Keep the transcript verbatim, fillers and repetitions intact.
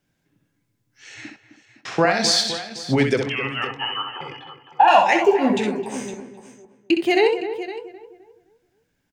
Pressed with the... Oh, I think we're doing... Are you kidding? Are you kidding?